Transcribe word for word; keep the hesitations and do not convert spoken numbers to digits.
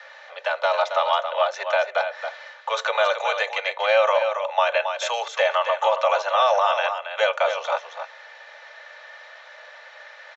mitään tällaista, vaan, vaan sitä, että koska meillä kuitenkin niin kuin euromaiden suhteen on kohtalaisen alhainen velkaisuusaste,